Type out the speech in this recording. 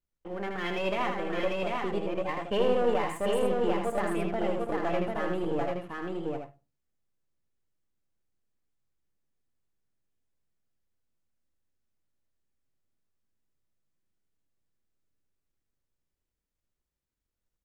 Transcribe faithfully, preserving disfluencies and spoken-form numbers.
alguna manera tener el espíritu viajero y hacerse el tiempo también para disfrutar en familia, en familia.